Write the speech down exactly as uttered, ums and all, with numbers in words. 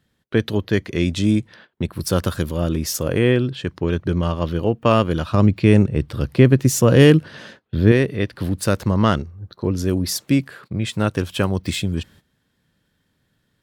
פטרוטק איי ג'י מקבוצת החברה לישראל שפועלת במערב אירופה, ולאחר מכן את רכבת ישראל ואת קבוצת ממן. את כל זה הוא הספיק משנת אלף תשע מאות תשעים ושש.